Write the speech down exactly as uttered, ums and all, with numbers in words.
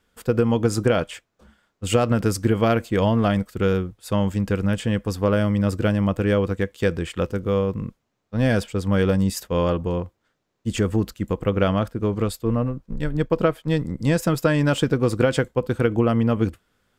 wtedy mogę zgrać. Żadne te zgrywarki online, które są w internecie, nie pozwalają mi na zgranie materiału tak jak kiedyś, dlatego to nie jest przez moje lenistwo albo picie wódki po programach, tylko po prostu no, nie, nie potrafię, nie, nie jestem w stanie inaczej tego zgrać jak po tych regulaminowych